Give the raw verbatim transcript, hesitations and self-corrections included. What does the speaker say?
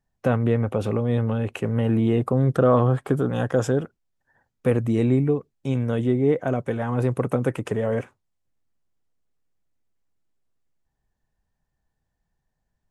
También me pasó lo mismo, de que me lié con trabajos que tenía que hacer, perdí el hilo y no llegué a la pelea más importante que quería ver.